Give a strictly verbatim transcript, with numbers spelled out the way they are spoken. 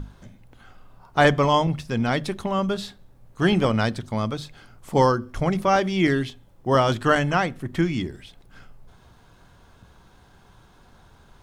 I have belonged to the Knights of Columbus, Greenville Knights of Columbus, for twenty-five years, where I was Grand Knight for two years.